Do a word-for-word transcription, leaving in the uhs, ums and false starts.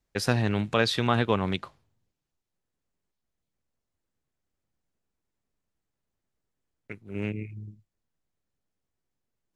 Esas en un precio más económico. Mm,